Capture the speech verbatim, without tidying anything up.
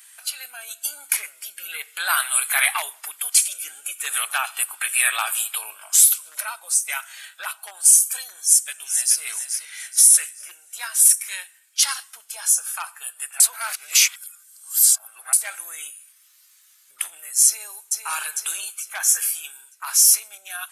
Cele mai incredibile planuri care au putut fi gândite vreodată cu privire la viitorul nostru. Dragostea l-a constrâns pe Dumnezeu să gândească ce ar putea să facă de dragoste. Dragostea lui Dumnezeu a rânduit ca să fim asemenea